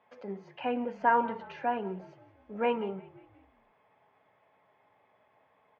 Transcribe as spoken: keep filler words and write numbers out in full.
distance came the sound of trains, ringing.